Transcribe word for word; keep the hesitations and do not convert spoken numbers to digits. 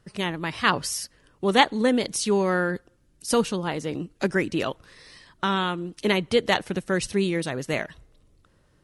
working out of my house. Well, that limits your socializing a great deal. Um, and I did that for the first three years I was there.